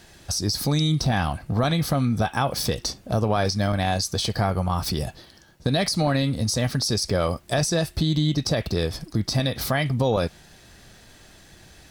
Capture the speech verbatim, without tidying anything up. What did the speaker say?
is fleeing town, running from the outfit, otherwise known as the Chicago Mafia. The next morning in San Francisco, S F P D detective Lieutenant Frank Bullitt